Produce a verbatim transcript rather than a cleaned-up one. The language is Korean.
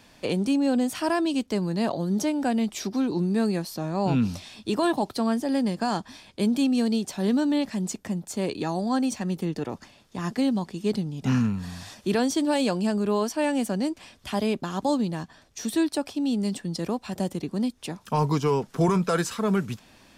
엔디미어는 사람이기 때문에 언젠가는 죽을 운명이었어요. 음. 이걸 걱정한 셀레네가 엔디미온이 젊음을 간직한 채 영원히 잠이 들도록 약을 먹이게 됩니다. 음. 이런 신화의 영향으로 서양에서는 달을 마법이나 주술적 힘이 있는 존재로 받아들이곤 했죠. 아, 그죠. 보름달이 사람을 미...